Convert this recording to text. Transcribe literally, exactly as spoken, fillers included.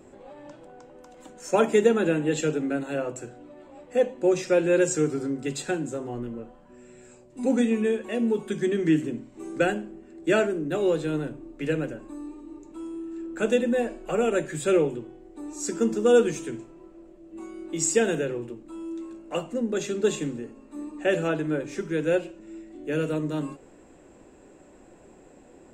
Fark edemeden yaşadım ben hayatı. Hep boşverlere sığdırdım geçen zamanımı. Bugününü en mutlu günüm bildim. Ben yarın ne olacağını bilemeden. Kaderime ara ara küser oldum. Sıkıntılara düştüm. İsyan eder oldum. Aklım başımda şimdi. Her halime şükreder, Yaradan'dan